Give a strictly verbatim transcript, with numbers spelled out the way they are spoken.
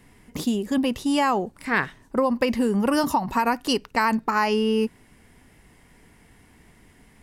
ถี่ขึ้นไปเที่ยวค่ะรวมไปถึงเรื่องของภารกิจการไป